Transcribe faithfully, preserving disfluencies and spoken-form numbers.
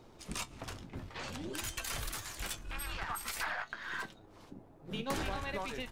तीनों तीनों मेरे पीछे